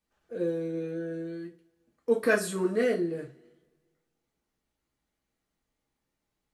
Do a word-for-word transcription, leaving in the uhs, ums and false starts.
euh, occasionnel.